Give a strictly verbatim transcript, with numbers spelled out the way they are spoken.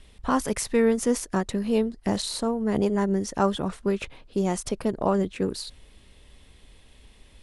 Past experiences are to him as so many lemons out of which he has taken all the juice.